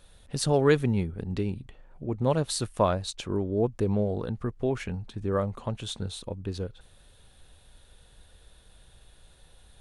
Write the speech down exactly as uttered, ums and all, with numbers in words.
His whole revenue, indeed, would not have sufficed to reward them all in proportion to their unconsciousness of desert.